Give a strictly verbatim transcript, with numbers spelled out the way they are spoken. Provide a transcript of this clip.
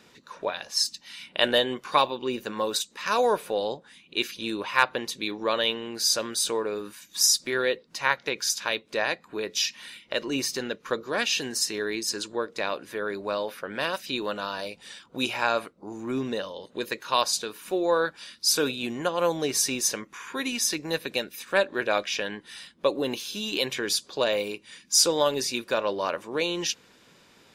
quest. And then probably the most powerful, if you happen to be running some sort of spirit tactics type deck, which, at least in the progression series, has worked out very well for Matthew and I, we have Rumil with a cost of four, so you not only see some pretty significant threat reduction, but when he enters play, so long as you've got a lot of range